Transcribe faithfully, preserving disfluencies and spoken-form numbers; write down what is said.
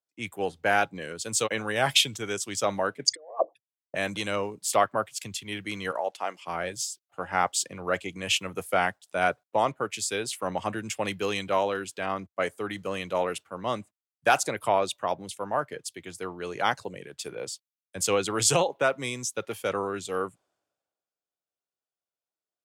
equals bad news. And so in reaction to this, we saw markets go up. And, you know, stock markets continue to be near all-time highs, perhaps in recognition of the fact that bond purchases from one hundred twenty billion dollars down by thirty billion dollars per month, that's going to cause problems for markets because they're really acclimated to this. And so as a result, that means that the Federal Reserve